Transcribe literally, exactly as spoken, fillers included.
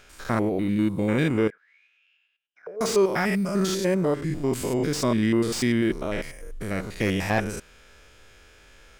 How are you doing it? Also, I didn't understand why people focus on U F C. Like, okay, you had